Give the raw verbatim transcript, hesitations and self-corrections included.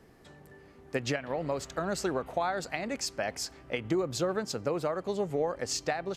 The General most earnestly requires and expects a due observance of those articles of war established